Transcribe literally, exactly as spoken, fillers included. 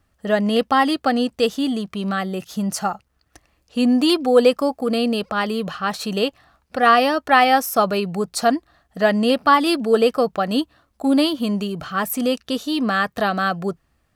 र नेपाली पनि त्यही लिपिमा लेखिन्छ। हिन्दी बोलेको कुनै नेपाली भाषीले प्रायः प्रायः सबै बुझ्छन् र नेपाली बोलेको पनि कुनै हिन्दी भाषीले केही मात्रामा बुझ्छन्।